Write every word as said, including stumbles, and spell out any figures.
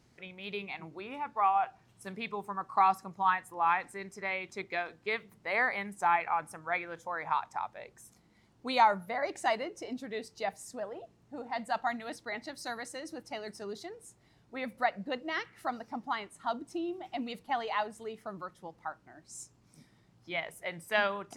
meeting, and we have brought some people from across Compliance Alliance in today to go give their insight on some regulatory hot topics. We are very excited to introduce Jeff Swilley, who heads up our newest branch of services with Tailored Solutions. We have Brett Goodnack from the Compliance Hub team, and we have Kelly Owsley from Virtual Partners. Yes, and so